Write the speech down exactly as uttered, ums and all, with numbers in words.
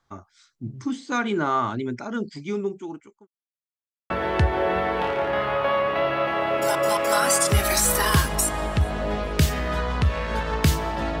아 음 풋살이나 아니면 다른 구기 운동 쪽으로 쪼끔 Lost never stops.